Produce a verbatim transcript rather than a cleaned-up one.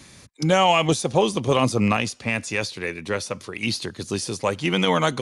No, I was supposed to put on some nice pants yesterday to dress up for Easter because Lisa's like, even though we're not